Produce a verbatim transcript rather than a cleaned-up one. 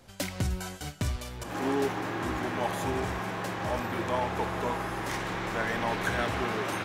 Tout nouveau morceau, rentre dedans, toc toc, faire une entrée un peu